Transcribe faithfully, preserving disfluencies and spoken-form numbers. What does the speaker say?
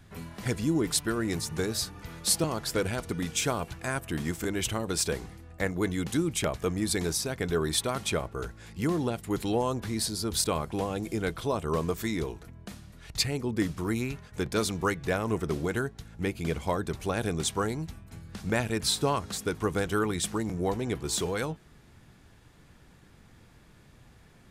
Have you experienced this? Stalks that have to be chopped after you finished harvesting. And when you do chop them using a secondary stalk chopper, you're left with long pieces of stalk lying in a clutter on the field. Tangled debris that doesn't break down over the winter, making it hard to plant in the spring? Matted stalks that prevent early spring warming of the soil?